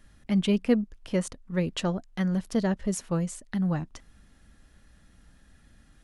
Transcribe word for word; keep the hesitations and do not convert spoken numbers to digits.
And Jacob kissed Rachel and lifted up his voice and wept.